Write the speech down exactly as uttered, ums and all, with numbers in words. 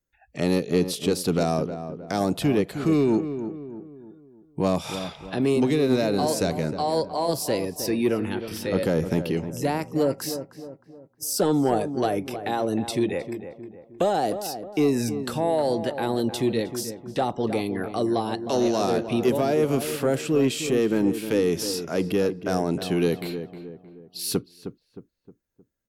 And it, it's just about Alan Tudyk, who, well, I mean, we'll get into that in I'll, a second. I'll, I'll say it so you don't have to say okay, it. Okay, thank you. Zach looks somewhat like Alan Tudyk, but is called Alan Tudyk's doppelganger a lot. A lot. People. If I have a freshly shaven face, I get Alan Tudyk. Sup-